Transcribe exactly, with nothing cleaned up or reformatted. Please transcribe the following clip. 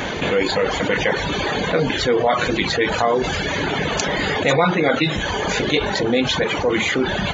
Very sorry for temperature. Doesn't be too hot, could be too cold. Now, one thing I did forget to mention that you probably should